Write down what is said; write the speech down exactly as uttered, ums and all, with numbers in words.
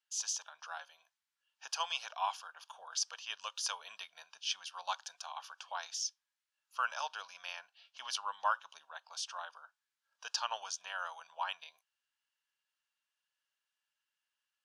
insisted on driving. Hitomi had offered, of course, but he had looked so indignant that she was reluctant to offer twice. For an elderly man, he was a remarkably reckless driver. The tunnel was narrow and winding.